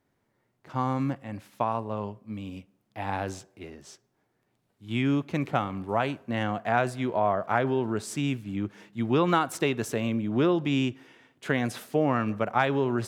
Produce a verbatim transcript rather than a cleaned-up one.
Come and follow me as is. You can come right now as you are. I will receive you. You will not stay the same. You will be transformed, but I will re-